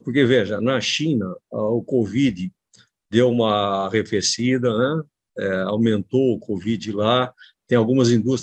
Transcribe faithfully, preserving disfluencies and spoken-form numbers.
Porque, veja, na China, o Covid deu uma arrefecida, né? É, aumentou o Covid lá, tem algumas indústrias